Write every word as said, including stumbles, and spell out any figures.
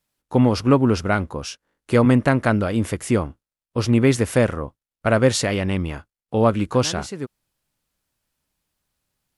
como os glóbulos brancos, que aumentan cando hai infección, os niveis de ferro, para ver se hai anemia, ou a glicosa.